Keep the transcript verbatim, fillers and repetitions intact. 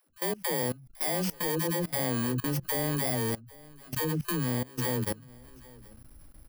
Therefore, as created a value with this current value, until the female is over.